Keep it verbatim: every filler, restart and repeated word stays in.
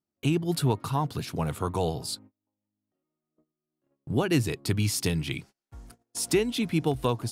able to accomplish one of her goals. What is it to be stingy? Stingy people focus